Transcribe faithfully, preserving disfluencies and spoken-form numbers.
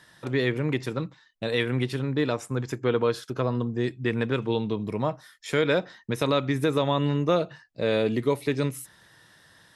bir evrim geçirdim. Yani evrim geçirdim değil, aslında bir tık böyle bağışıklık alanım de- denilebilir bulunduğum duruma. Şöyle mesela bizde zamanında e, League of Legends